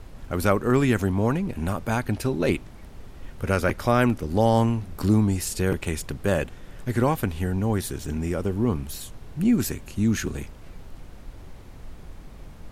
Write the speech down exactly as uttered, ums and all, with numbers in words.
I was out early every morning and not back until late. But as I climbed the long, gloomy staircase to bed, I could often hear noises in the other rooms. Music, usually.